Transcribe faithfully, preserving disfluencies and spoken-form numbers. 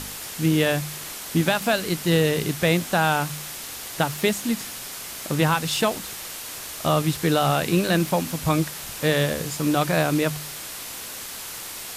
Vi, øh, vi er i hvert fald et, øh, et band, der, der er festligt, og vi har det sjovt, og vi spiller en eller anden form for punk, øh, som nok er mere